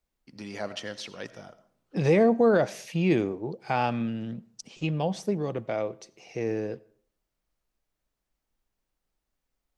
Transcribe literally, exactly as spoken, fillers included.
Did he have a chance to write that? There were a few. Um, he mostly wrote about his